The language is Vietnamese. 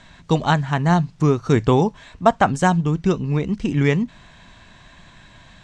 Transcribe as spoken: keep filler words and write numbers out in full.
Công an Hà Nam vừa khởi tố, bắt tạm giam đối tượng Nguyễn Thị Luyến,